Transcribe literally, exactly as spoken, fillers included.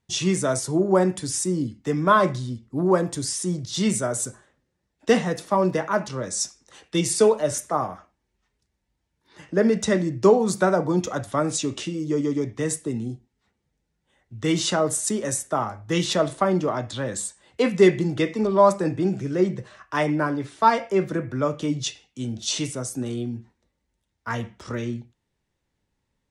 Jesus, who went to see the Magi, who went to see Jesus, they had found the address. They saw a star. Let me tell you, those that are going to advance your key, your, your, your destiny, they shall see a star. They shall find your address. If they've been getting lost and being delayed, I nullify every blockage in Jesus' name. I pray.